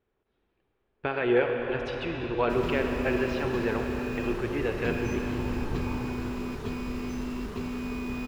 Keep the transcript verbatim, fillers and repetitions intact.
Par ailleurs, l'Institut du droit local alsacien-mosellan est reconnu d'intérêt public.